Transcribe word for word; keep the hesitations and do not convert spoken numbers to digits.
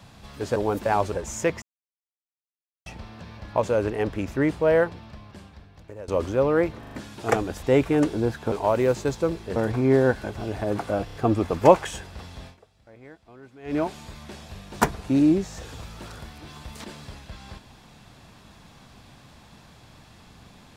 This is a one thousand at six. Also has an M P three player. It has auxiliary. If I'm not mistaken, this is an audio system. Right here, I thought it had, uh, comes with the books. Right here, owner's manual, keys.